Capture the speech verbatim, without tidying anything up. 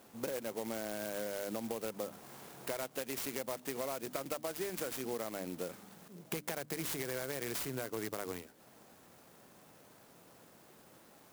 Bene, come non potrebbe... Caratteristiche particolari, tanta pazienza sicuramente. Che caratteristiche deve avere il sindaco di Palagonia?